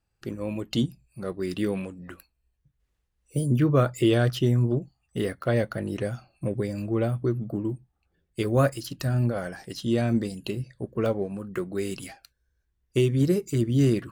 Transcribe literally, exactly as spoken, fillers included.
bino omuti nga bw'eri omuddo. Enjuba eya kyenvu eyakaayakanira mu bwengula bw'eggulu ewa ekitangaala ekiyamba ente okulaba omuddo gw'erya. Ebire ebyeru